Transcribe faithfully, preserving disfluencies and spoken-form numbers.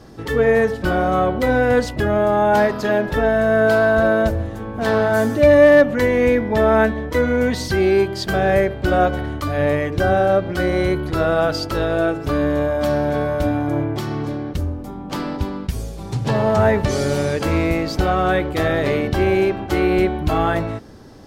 with flowers bright and fair, and everyone who seeks may pluck a lovely cluster there. Thy word is like a deep, deep mine,